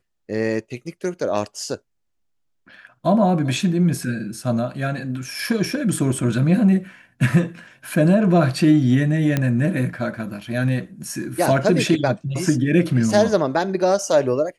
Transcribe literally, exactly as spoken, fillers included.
e, teknik direktör artısı. Ama abi bir şey diyeyim mi se- sana? Yani şu, şöyle bir soru soracağım. Yani Fenerbahçe'yi yene yene nereye kadar? Yani si- Ya farklı bir tabii şey ki bak yapması biz biz gerekmiyor her mu? zaman, ben bir Galatasaraylı olarak